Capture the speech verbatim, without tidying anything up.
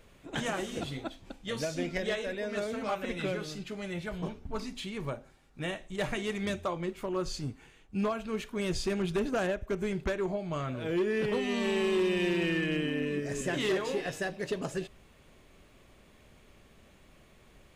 E aí, gente, e, eu senti, e aí ele começou a emanar uma energia, eu senti uma energia muito positiva, né? E aí ele mentalmente falou assim: nós nos conhecemos desde a época do Império Romano. Essa época, eu... essa época tinha bastante.